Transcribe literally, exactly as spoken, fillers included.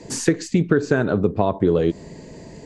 sixty percent of the population